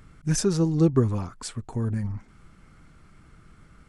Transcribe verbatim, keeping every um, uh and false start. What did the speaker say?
This is a LibriVox recording.